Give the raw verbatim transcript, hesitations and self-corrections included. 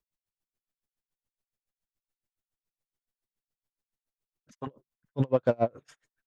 そのその場から